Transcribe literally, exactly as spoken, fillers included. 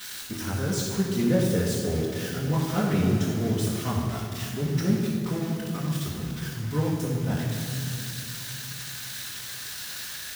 Others quickly left their sport and were hurrying towards the harbour when Drake called after them and brought them back.